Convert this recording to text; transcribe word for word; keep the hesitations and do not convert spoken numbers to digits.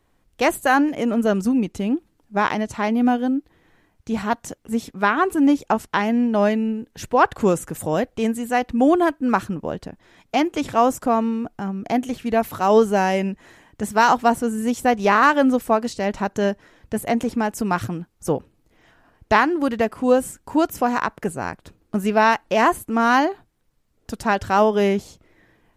Gestern in unserem Zoom-Meeting war eine Teilnehmerin, die hat sich wahnsinnig auf einen neuen Sportkurs gefreut, den sie seit Monaten machen wollte. Endlich rauskommen, ähm, endlich wieder Frau sein. Das war auch was, was sie sich seit Jahren so vorgestellt hatte, das endlich mal zu machen. So. Dann wurde der Kurs kurz vorher abgesagt. Und sie war erstmal total traurig,